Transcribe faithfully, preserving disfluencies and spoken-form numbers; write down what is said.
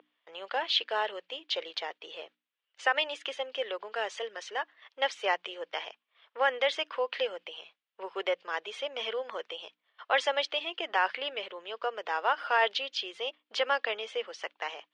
نیوں کا شکار ہوتی چلی جاتی ہے۔ سامعین، اس قسم کے لوگوں کا اصل مسئلہ نفسیاتی ہوتا ہے۔ وہ اندر سے کھوکھلے ہوتے ہیں، وہ خود اعتمادی سے محروم ہوتے ہیں اور سمجھتے ہیں کہ داخلی محرومیوں کا مداوع خارجی چیزیں جمع کرنے سے ہو سکتا ہے۔